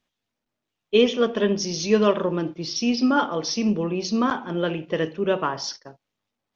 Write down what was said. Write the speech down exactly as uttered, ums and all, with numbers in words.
És la transició del romanticisme al simbolisme en la literatura basca.